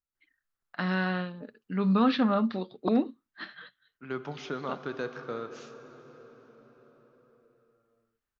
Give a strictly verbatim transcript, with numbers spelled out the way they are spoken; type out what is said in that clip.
Heu, le bon chemin pour où? Le bon chemin peut-être, heu